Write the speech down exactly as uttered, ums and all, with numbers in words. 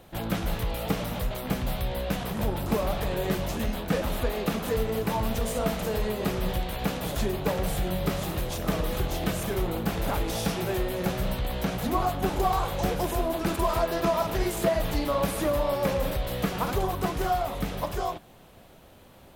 Pourquoi électrique, perfecté, banjo sacré, piqué dans une boutique, un petit disque à déchirer. Dis-moi pourquoi, au fond de toi, ne n'aura pris cette dimension. Raconte encore, encore.